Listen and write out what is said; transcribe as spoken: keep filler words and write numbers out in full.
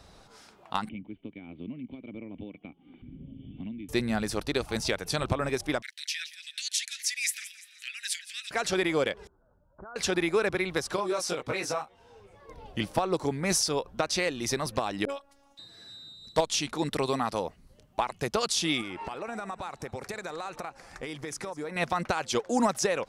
Anche in questo caso non inquadra però la porta, ma non disegna le sortite offensive. Attenzione al pallone che sfila per Tocci, Tocci col sinistro, pallone sul fallo. Calcio di rigore, calcio di rigore per il Vescovio a sorpresa. Il fallo commesso da Celli, se non sbaglio. Tocci contro Donato, parte Tocci, pallone da una parte, portiere dall'altra e il Vescovio è in vantaggio uno a zero.